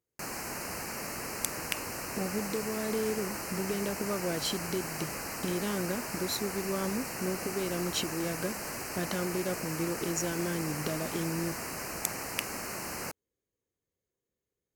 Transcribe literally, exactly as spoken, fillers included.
Obudde bwa leero bugenda kuba bwa kiddedde era nga busuubirwamu n'okubeera mu kibuyaga atambulira ku mbiro ez'amaanyi ddala ennyo.